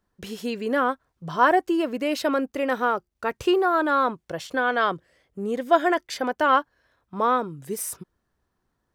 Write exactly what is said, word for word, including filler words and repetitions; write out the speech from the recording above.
भिः विना भारतीयविदेशमन्त्रिणः कठिनानां प्रश्नानां निर्वहणक्षमता मां विस्मयति।